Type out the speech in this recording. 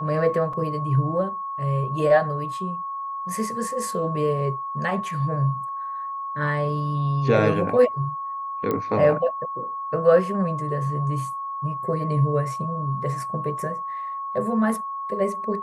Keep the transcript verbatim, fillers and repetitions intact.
Amanhã vai ter uma corrida de rua, é, e é à noite. Não sei se você soube, é Night Run. Aí, aí Já, eu vou já, correr. já ouvi É, eu, falar. eu gosto muito dessa, de, de correr de rua, assim, dessas competições. Eu vou mais pela esportiva.